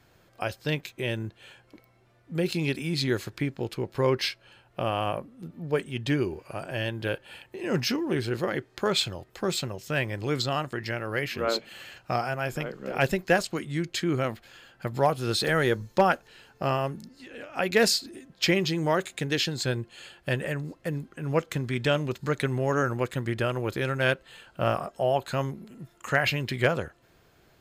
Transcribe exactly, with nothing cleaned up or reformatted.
I think in making it easier for people to approach uh, what you do. Uh, and, uh, you know, jewelry is a very personal, personal thing and lives on for generations. Right. Uh, and I think right, right. I think that's what you two have, have brought to this area. But um, I guess changing market conditions and, and, and, and, and what can be done with brick and mortar and what can be done with internet uh, all come crashing together.